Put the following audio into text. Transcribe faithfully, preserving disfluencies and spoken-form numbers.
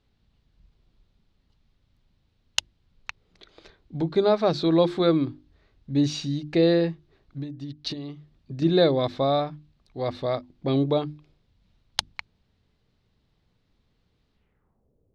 Burkina Faso lɔ́fʉ́ɛ́m besikɛ́ bedicɛ dílɛ wafá kpaŋbá.